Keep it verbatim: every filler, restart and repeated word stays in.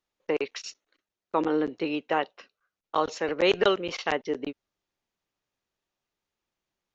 text, com en l'antiguitat, al servei del missatge diví.